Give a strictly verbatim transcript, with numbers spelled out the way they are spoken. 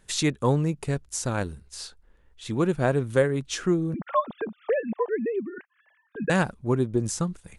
If she had only kept silence, she would have had a very true and constant friend for her neighbor. That would have been something.